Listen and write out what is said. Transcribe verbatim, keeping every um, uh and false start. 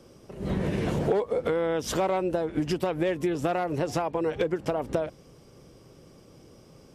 O e, sigaranın da vücuda verdiği zararın hesabını öbür tarafta